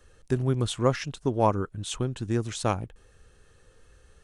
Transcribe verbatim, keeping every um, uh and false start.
Then we must rush into the water and swim to the other side.